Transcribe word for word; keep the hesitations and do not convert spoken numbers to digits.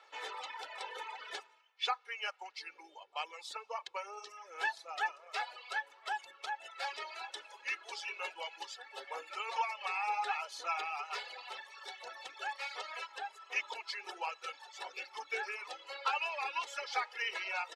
Chacrinha continua balançando a pança e buzinando a música, comandando a massa. E continua dando sorrindo pro terreiro. Alô, alô, seu Chacrinha,